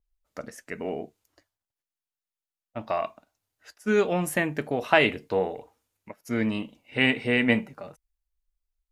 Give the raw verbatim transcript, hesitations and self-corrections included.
ったですけど、なんか、普通温泉ってこう入ると、まあ普通に平、平面っていうか、